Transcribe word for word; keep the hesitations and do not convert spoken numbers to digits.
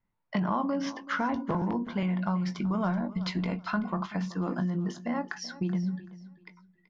In August, Pride Bowl played at Augustibula, a two-day punk rock festival in Lindesberg, Sweden.